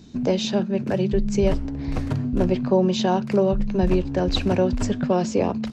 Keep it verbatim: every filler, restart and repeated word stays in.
Deshalb wird man reduziert, man wird komisch angeschaut, man wird als Schmarotzer quasi ab